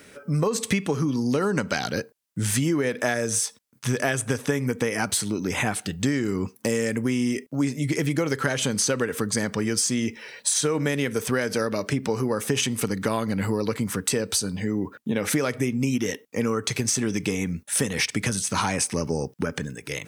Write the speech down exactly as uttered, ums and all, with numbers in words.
Most people who learn about it view it as the, as the thing that they absolutely have to do. And we, we, you, if you go to the Crashlands subreddit, for example, you'll see so many of the threads are about people who are fishing for the gong and who are looking for tips and who, you know, feel like they need it in order to consider the game finished because it's the highest level weapon in the game.